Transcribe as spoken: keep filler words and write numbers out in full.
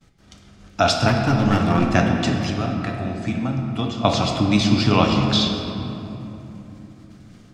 Es tracta d'una realitat objectiva que confirmen tots els estudis sociològics.